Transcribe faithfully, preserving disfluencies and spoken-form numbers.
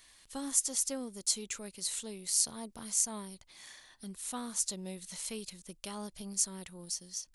Faster still the two troikas flew side by side, and faster moved the feet of the galloping side horses.